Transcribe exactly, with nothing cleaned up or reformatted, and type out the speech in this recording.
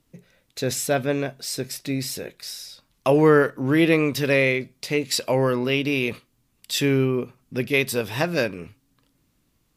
to seven sixty-six. Our reading today takes Our Lady to the gates of heaven